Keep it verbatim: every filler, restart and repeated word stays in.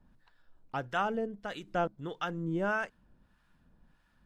Adalen ta ita no anya